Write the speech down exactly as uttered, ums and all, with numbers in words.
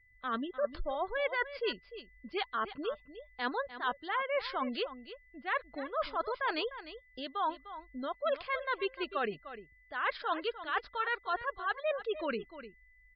আমি তো থ হয়ে যাচ্ছি যে আপনি এমন সাপ্লায়ারের সঙ্গে, যার কোনো সততা নেই এবং নকল খেলনা বিক্রি করে, তার সঙ্গে কাজ করার কথা ভাবলেন কি করে?